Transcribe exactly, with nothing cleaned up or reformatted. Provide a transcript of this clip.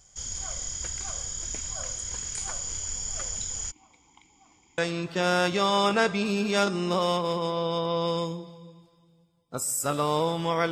عليك يا نبي الله السلام عليكم